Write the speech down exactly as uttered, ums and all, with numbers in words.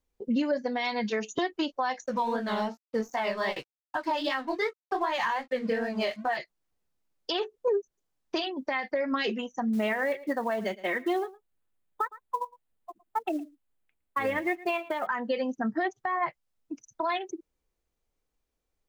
you as the manager should be flexible enough to say, like, okay, yeah, well, this is the way I've been doing it, but if you think that there might be some merit to the way that they're doing it, I understand that I'm getting some pushback. Explain to